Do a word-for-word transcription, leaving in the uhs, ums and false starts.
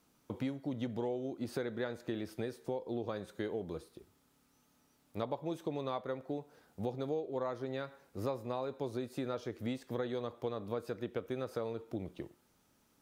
Копівку, Діброву і Серебрянське лісництво Луганської області. На Бахмутському напрямку вогневого ураження зазнали позиції наших військ в районах понад двадцяти п'яти населених пунктів.